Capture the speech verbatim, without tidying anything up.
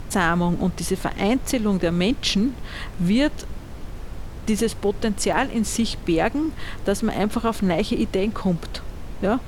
Vereinsamung und diese Vereinzelung der Menschen wird dieses Potenzial in sich bergen, dass man einfach auf neue Ideen kommt. Ja?